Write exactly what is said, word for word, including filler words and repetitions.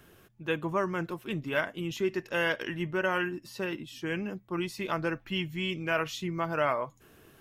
The Government of India initiated a liberalisation policy under P V Narasimha Rao.